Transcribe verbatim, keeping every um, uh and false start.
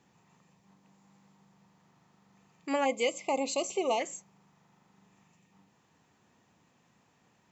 молодец хорошо слилась